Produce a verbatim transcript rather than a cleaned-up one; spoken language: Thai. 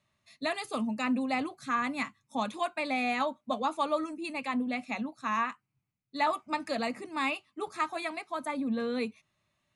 แล้วในส่วนของการดูแลลูกค้าเนี่ยขอโทษไปแล้วบอกว่า follow รุ่นพี่ในการดูแลแขนลูกค้าแล้วมันเกิดอะไรขึ้นไหมลูกค้าเขายังไม่พอใจอยู่เลย